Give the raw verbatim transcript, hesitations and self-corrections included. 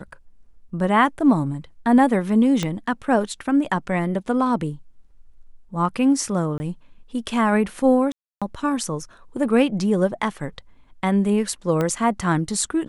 But at the moment, another Venusian approached from the upper end of the lobby. Walking slowly, he carried four small parcels with a great deal of effort, and the explorers had time to scrutinize